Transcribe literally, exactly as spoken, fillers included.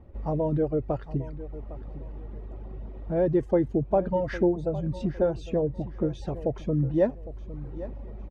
avant de repartir. Hein, des fois, il ne faut pas grand-chose dans une situation pour que ça fonctionne bien.